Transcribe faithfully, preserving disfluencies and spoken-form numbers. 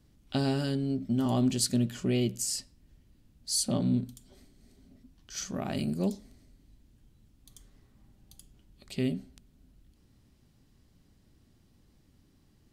And now I'm just going to create some triangle. Okay.